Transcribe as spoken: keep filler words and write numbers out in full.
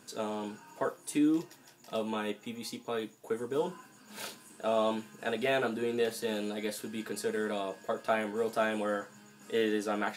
Um, part two of my P V C pipe quiver build. Um, and again, I'm doing this in, I guess would be considered uh, part-time, real-time, where it is I'm actually